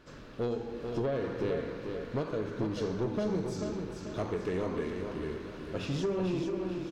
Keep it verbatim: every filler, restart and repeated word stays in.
を加えてまた福音書をごかげつかけて読んでいるという非常に